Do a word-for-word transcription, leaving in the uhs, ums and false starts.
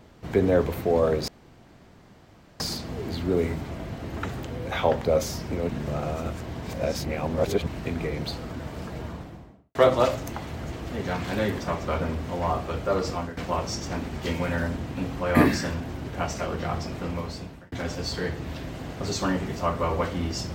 been there before is has really helped us, you know, uh, as you know, in games. Front left. Hey John, I know you talked about him a lot, but that was an Andre Klotz tenth game winner in the playoffs, and you passed Tyler Johnson for the most in franchise history. I was just wondering if you could talk about what he's